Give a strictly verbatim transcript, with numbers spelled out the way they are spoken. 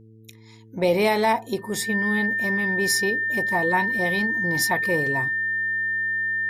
Berehala ikusi nuen hemen bizi eta lan egin nezakeela.